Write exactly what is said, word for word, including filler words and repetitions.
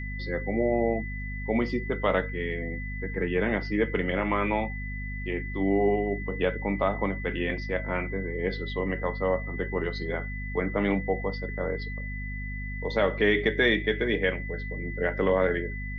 O sea, ¿cómo, cómo hiciste para que te creyeran así de primera mano que tú pues ya te contabas con experiencia antes de eso? Eso me causa bastante curiosidad. Cuéntame un poco acerca de eso. O sea, ¿qué, qué te, qué te dijeron pues cuando entregaste la hoja de vida?